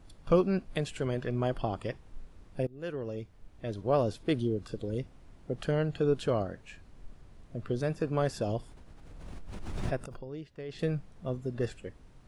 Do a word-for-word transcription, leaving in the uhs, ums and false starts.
potent instrument in my pocket, I literally, as well as figuratively, returned to the charge, and presented myself at the police station of the district.